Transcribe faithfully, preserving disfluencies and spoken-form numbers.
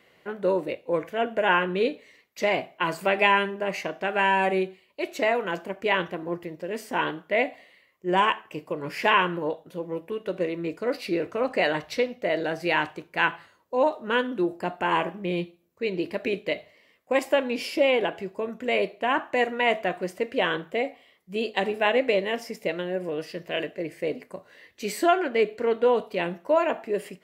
dove oltre al Brahmi c'è Ashwagandha, Shatavari e c'è un'altra pianta molto interessante, la che conosciamo soprattutto per il microcircolo, che è la centella asiatica o Manduka parmi. Quindi capite, questa miscela più completa permette a queste piante di arrivare bene al sistema nervoso centrale periferico. Ci sono dei prodotti ancora più efficaci